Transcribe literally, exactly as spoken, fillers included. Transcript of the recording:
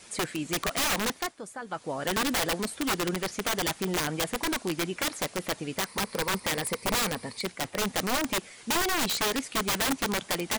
fisico e ha un effetto salvacuore, lo rivela uno studio dell'Università della Finlandia, secondo cui dedicarsi a questa attività quattro volte alla settimana per circa trenta minuti diminuisce il rischio di eventi e mortalità